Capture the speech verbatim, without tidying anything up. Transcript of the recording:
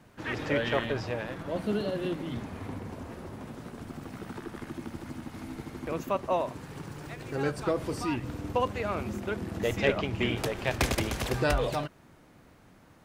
There's two uh, choppers here. Wat is er R V? Okay, let's fight A. Okay, let's go for C. forty arms. They're taking B. They're capping B. I'm coming.